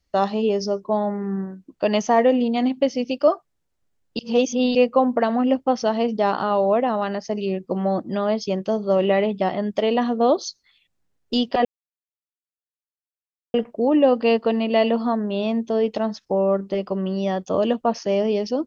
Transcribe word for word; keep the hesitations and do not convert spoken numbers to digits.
y eso con, con esa aerolínea en específico. Y hey, si que compramos los pasajes ya ahora, van a salir como novecientos dólares ya entre las dos. Y calculo que con el alojamiento y transporte, comida, todos los paseos y eso,